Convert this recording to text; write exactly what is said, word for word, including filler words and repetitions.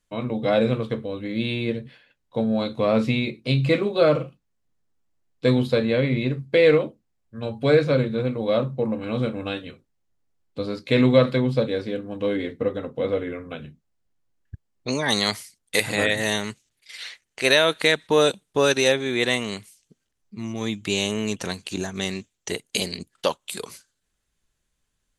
¿no? En lugares en los que podemos vivir, como en cosas así. ¿En qué lugar te gustaría vivir, pero no puedes salir de ese lugar por lo menos en un año? Entonces, ¿qué lugar te gustaría así del mundo vivir, pero que no puedes salir en un año? Un año. Un año. Eh, creo que po- podría vivir en muy bien y tranquilamente en Tokio.